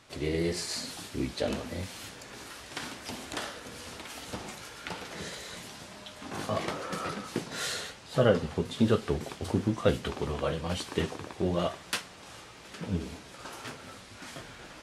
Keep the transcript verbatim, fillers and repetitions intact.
です。ゆいちゃんのね。あ、さらにこっちにちょっと奥深いところがありまして、ここが、うん、